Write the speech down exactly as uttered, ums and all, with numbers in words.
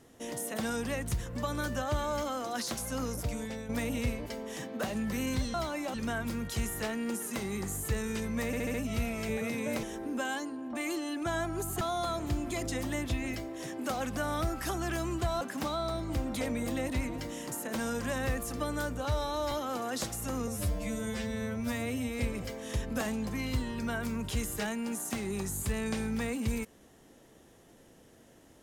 Sen öğret bana da aşksız gülmeyi, ben bilmem ki sensiz sevmeyi. Ben bilmem sam geceleri, darda kalırım da akmam gemileri. Sen öğret bana da aşksız gülmeyi, ben bilmem ki sensiz sevmeyi.